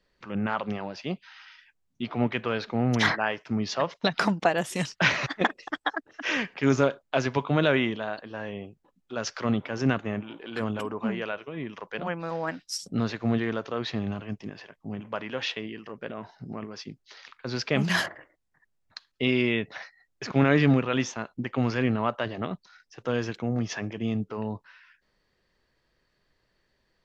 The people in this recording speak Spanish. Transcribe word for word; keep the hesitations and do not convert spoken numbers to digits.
ejemplo, en Narnia o así, y como que todo es como muy light, muy soft. La comparación. Que usa, hace poco me la vi, la, la de las crónicas de Narnia, el, el león, la bruja y el largo y el ropero. Muy, muy buenos. No sé cómo llegué la traducción en Argentina, será como el Bariloche y el ropero o algo así. El caso es que eh, es como una visión muy realista de cómo sería una batalla, ¿no? O sea, todo debe ser como muy sangriento,